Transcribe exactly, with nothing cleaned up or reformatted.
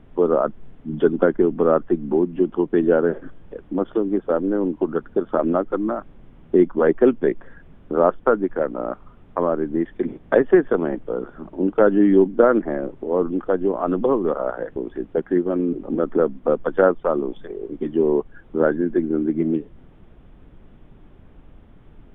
पर जनता के ऊपर आर्थिक बोझ जो थोपे जा रहे हैं, मसलों के सामने उनको डटकर सामना करना, एक वैकल्पिक रास्ता दिखाना हमारे देश के लिए ऐसे समय पर उनका जो योगदान है और उनका जो अनुभव रहा है उसे तकरीबन मतलब पचास सालों से उनकी जो राजनीतिक जिंदगी में